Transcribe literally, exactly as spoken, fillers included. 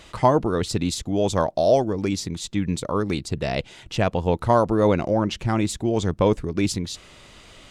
Carrboro City schools are all releasing students early today. Chapel Hill, Carrboro, and Orange County schools are both releasing students.